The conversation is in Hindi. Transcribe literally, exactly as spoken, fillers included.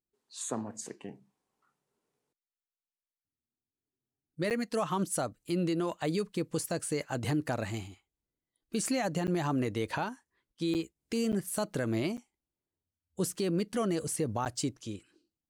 समझ सकें। मेरे मित्रों, हम सब इन दिनों अय्यूब की पुस्तक से अध्ययन कर रहे हैं। पिछले अध्ययन में हमने देखा कि तीन सत्र में उसके मित्रों ने उससे बातचीत की